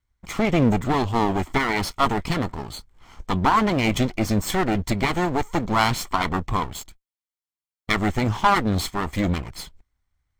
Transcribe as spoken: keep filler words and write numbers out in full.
Treating the drill hole with various other chemicals, the bonding agent is inserted together with the glass fiber post. Everything hardens for a few minutes.